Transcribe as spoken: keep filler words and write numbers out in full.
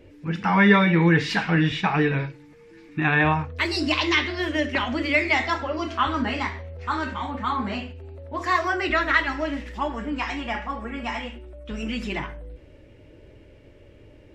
我打完药以后，吓就吓去了，你看吧？俺这眼那都是了不得人了，等会儿我敞个门了，敞个窗户，敞个门，我看我没找啥症，我就跑卫生间去了，跑卫生间里蹲着去了。